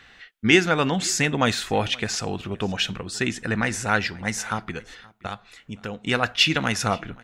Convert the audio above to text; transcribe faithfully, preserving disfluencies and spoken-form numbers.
Mesmo ela não sendo mais forte que essa outra que eu estou mostrando para vocês, ela é mais ágil, mais rápida, tá? Então, e ela atira mais rápido.